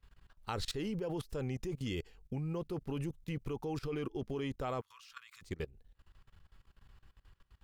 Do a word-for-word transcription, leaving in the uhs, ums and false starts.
আর সেই ব্যবস্থা নিতে গিয়ে উন্নত প্রযুক্তি প্রকৌশলের ওপরেই তাঁরা ভরসা রেখেছিলেন।